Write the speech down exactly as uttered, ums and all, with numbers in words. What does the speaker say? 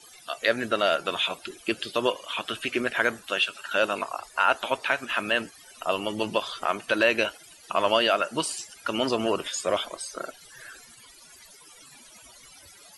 يا ابني ده انا ده انا حط جبت طبق حطيت فيه كميه حاجات انت مش هتتخيلها. انا قعدت احط حاجات من الحمام على المطبخ على التلاجة على ميه على بص، كان منظر مقرف الصراحه. بس